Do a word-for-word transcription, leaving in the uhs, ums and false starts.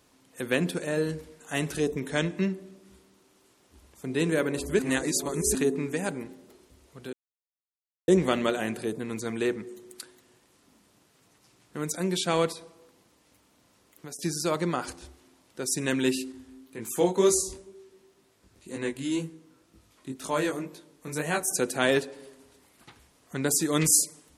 eventuell eintreten könnten, von denen wir aber nicht wissen, er ist, uns treten werden oder irgendwann mal eintreten in unserem Leben. Wir haben uns angeschaut, was diese Sorge macht, dass sie nämlich den Fokus, die Energie, die Treue und unser Herz zerteilt und dass sie uns